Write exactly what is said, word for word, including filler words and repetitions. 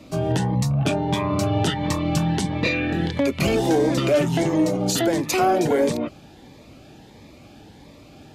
The people that you spend time with